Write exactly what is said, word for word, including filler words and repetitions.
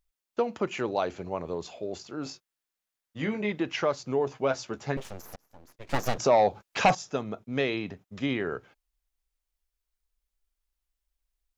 Don't put your life in one of those holsters. You need to trust Northwest Retention Systems because it's all custom-made gear.